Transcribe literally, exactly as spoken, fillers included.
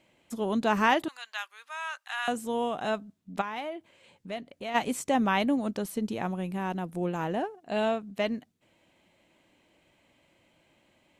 unsere Unterhaltungen darüber, also, äh, weil wenn er ist der Meinung, und das sind die Amerikaner wohl alle, äh, wenn